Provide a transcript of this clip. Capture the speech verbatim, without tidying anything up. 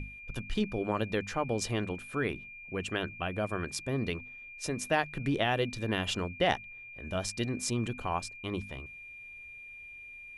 but the people wanted their troubles handled free, which meant by government spending, since that could be added to the national debt and thus didn't seem to cost anything.